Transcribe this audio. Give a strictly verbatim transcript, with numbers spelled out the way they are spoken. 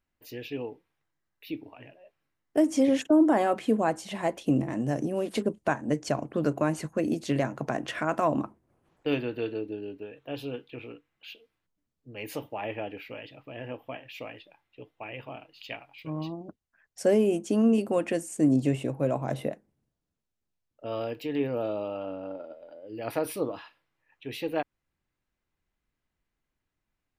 其实是有屁股滑下来的。但其实双板要屁滑其实还挺难的，因为这个板的角度的关系会一直两个板插到嘛。对对对对对对对，但是就是是每次滑一下就摔一下，滑一下坏摔一下，就滑一下下摔一下。哦，所以经历过这次你就学会了滑雪。呃，经历了两三次吧，就现在